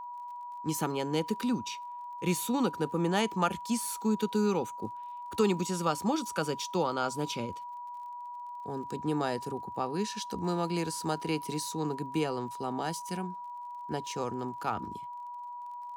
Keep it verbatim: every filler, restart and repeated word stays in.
Несомненно, это ключ. Рисунок напоминает маркизскую татуировку. Кто-нибудь из вас может сказать, что она означает? Он поднимает руку повыше, чтобы мы могли рассмотреть рисунок белым фломастером на черном камне.